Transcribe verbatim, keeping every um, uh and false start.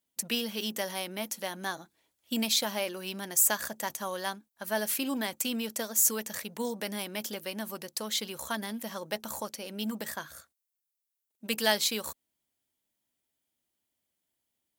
טביל העיד על האמת ואמר, הנה שהאלוהים הנשא חטאת העולם, אבל אפילו מעטים יותר עשו את החיבור בין האמת לבין עבודתו של יוחנן והרבה פחות האמינו בכך. בגלל שיוחנן